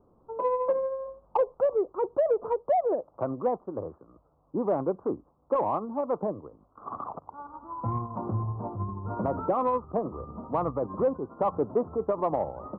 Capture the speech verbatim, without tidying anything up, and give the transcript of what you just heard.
I did it! I did it! I did it! Congratulations. You've earned a treat. Go on, have a penguin. McDonald's Penguin, one of the greatest chocolate biscuits of them all.